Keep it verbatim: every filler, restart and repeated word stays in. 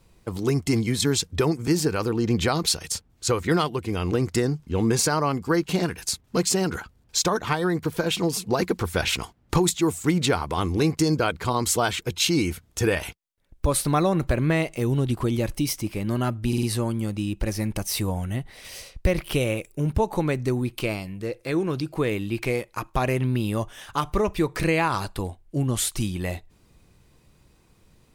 Of LinkedIn users don't visit other leading job sites. So if you're not looking on LinkedIn, you'll miss out on great candidates like Sandra. Start hiring professionals like a professional. Post your free job on linkedin dot com slash achieve today. Post Malone per me è uno di quegli artisti che non ha bisogno di presentazione, perché un po' come The Weeknd è uno di quelli che, a parer mio, ha proprio creato uno stile.